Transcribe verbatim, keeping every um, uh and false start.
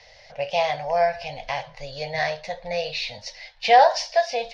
began working at the United Nations, just as it